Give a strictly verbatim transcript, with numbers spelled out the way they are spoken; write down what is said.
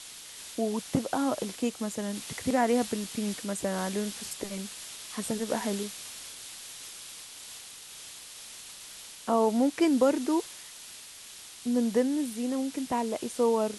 وتبقى الكيك مثلا تكتبي عليها بالبينك مثلا على لون الفستان، حاسه تبقى حلو. او ممكن برضو من ضمن الزينة ممكن تعلقي صور